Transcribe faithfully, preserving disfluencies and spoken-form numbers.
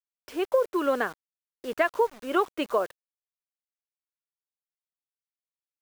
ঢেকুর তুলো না, এটা খুব বিরক্তিকর।